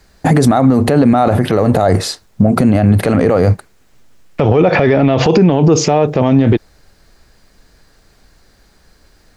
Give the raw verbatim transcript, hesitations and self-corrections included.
احجز معاه ونتكلم معاه على فكرة، لو انت عايز ممكن يعني نتكلم، ايه رأيك؟ طب هقول لك حاجه، انا فاضي النهارده الساعه تمانية.